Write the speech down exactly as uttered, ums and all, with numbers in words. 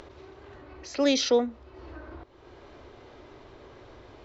слышу